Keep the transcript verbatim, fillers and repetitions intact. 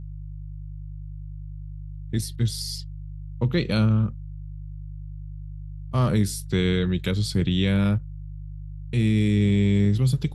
Es, es, ok, ah, ah, este, mi caso sería, eh, es bastante